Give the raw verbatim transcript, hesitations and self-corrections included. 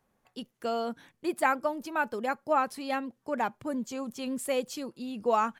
一哥，你知影讲即马除了挂喙炎、骨力喷酒精、洗手以外，